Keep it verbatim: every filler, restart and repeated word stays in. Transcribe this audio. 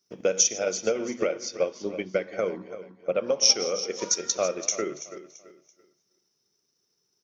that she has no regrets about moving back home, but I'm not sure if it's entirely true.